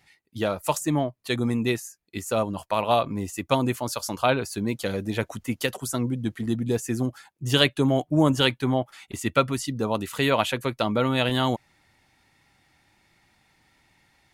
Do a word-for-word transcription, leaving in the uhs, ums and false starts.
Il y a forcément Thiago Mendes, et ça, on en reparlera, mais c'est pas un défenseur central. Ce mec a déjà coûté quatre ou cinq buts depuis le début de la saison, directement ou indirectement, et c'est pas possible d'avoir des frayeurs à chaque fois que tu as un ballon aérien.